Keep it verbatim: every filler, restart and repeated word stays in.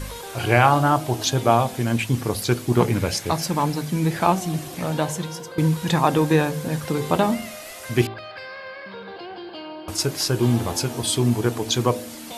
reálná potřeba finančních prostředků do investic. A co vám zatím vychází? Dá se říct aspoň řádově, jak to vypadá? dvacet sedm dvacet osm bude potřeba